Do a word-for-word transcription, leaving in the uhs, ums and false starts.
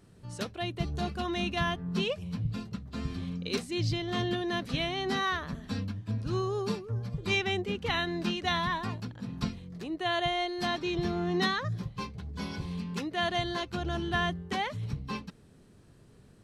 Sopra il tetto come i gatti esige la luna piena, tu diventi candida, tintarella di luna, tintarella con il latte.